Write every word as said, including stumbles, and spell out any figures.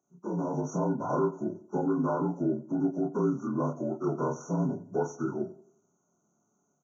तमामसाल भारतको तमिलनाडुको पुदुकोट्टई जिल्लाको एउटा सानो बस्ती हो।